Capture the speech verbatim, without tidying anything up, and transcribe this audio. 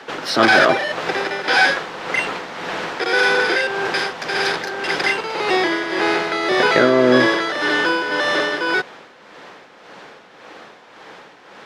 Somehow. There we go.